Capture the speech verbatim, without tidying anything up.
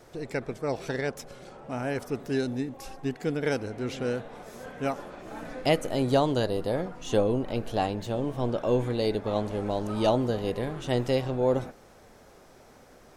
Ik heb het wel gered, maar hij heeft het uh, niet, niet kunnen redden. Dus uh, ja. Ed en Jan de Ridder, zoon en kleinzoon van de overleden brandweerman Jan de Ridder, zijn tegenwoordig